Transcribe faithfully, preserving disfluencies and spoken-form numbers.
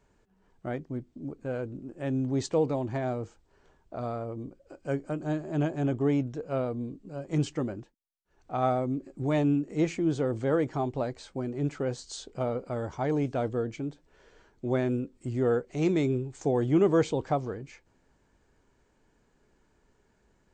right? We uh, and we still don't have um, a, an, an agreed um, uh, instrument. Um, when issues are very complex, when interests uh, are highly divergent, when you're aiming for universal coverage,